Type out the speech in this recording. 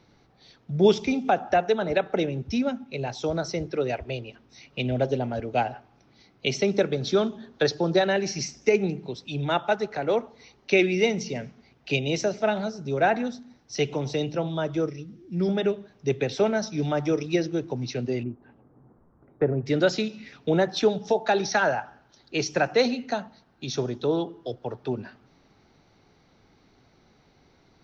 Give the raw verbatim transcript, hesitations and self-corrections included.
Busca impactar de manera preventiva en la zona centro de Armenia, en horas de la madrugada. Esta intervención responde a análisis técnicos y mapas de calor que evidencian que en esas franjas de horarios se concentra un mayor número de personas y un mayor riesgo de comisión de delitos, permitiendo así una acción focalizada, estratégica y sobre todo oportuna.